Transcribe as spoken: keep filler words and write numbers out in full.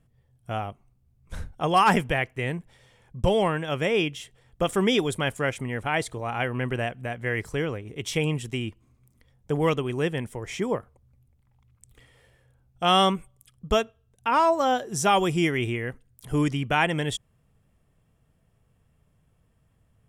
uh, alive back then, born of age. But for me, it was my freshman year of high school. I remember that that very clearly. It changed the the world that we live in for sure. Um, but Al Zawahiri here, who the Biden administration